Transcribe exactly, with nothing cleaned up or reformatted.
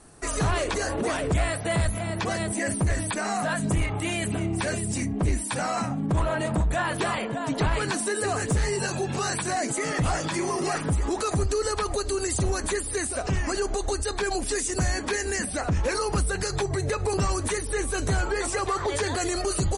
What yes yes what yes yes sasitisa sasitisa unone kugaza kijana sala chaila kupasa hadi wa ukakundula bakutunishi wa chesesa mayo bakucha pe mufyeshi na ebeneza elo basaka kupita bonga ujesesa tabesha bakucheka ni mbuzi